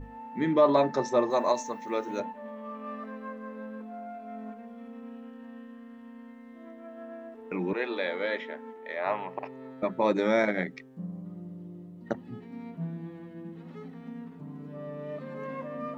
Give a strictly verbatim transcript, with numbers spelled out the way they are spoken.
مين بقى اللي انقذ طرزان اصلا في الوقت ده؟ الغوريلا يا باشا. يا عم فوق دماغك.